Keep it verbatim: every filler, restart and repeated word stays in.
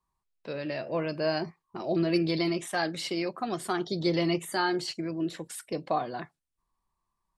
Böyle orada ha, onların geleneksel bir şey yok ama sanki gelenekselmiş gibi bunu çok sık yaparlar.